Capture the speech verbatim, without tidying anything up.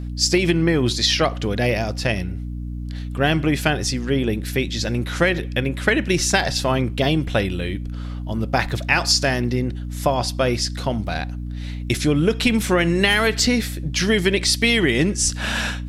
Stephen Mills Destructoid, eight out of ten. Granblue Fantasy Relink features an, incred- an incredibly satisfying gameplay loop on the back of outstanding, fast-paced combat. If you're looking for a narrative-driven experience,